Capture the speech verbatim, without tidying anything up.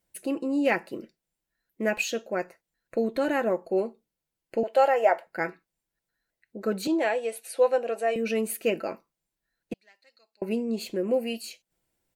i nijakim. Na przykład półtora roku, półtora jabłka. Godzina jest słowem rodzaju żeńskiego i dlatego powinniśmy mówić